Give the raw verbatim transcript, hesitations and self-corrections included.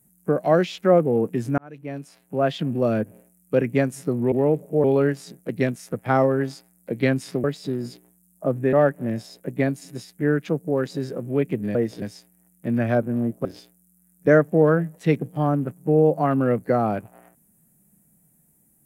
For our struggle is not against flesh and blood, but against the world rulers, against the powers, against the forces of the darkness, against the spiritual forces of wickedness in the heavenly places. Therefore, take upon the full armor of God,